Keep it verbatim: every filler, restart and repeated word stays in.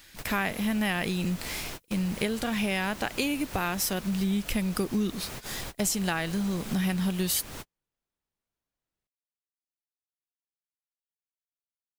Kai, han er en, en ældre herre, der ikke bare sådan lige kan gå ud af sin lejlighed, når han har lyst.